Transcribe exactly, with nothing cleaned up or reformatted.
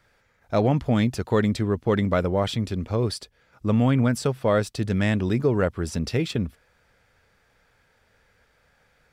At one point, according to reporting by the Washington Post, Lemoine went so far as to demand legal representation.